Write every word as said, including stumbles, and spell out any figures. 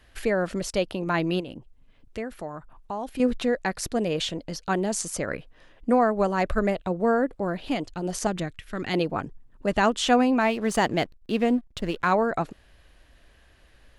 fear of mistaking my meaning. Therefore, all future explanation is unnecessary, nor will I permit a word or a hint on the subject from anyone, without showing my resentment even to the hour of